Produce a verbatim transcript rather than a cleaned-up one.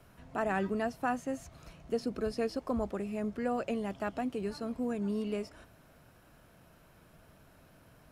para algunas fases de su proceso, como por ejemplo en la etapa en que ellos son juveniles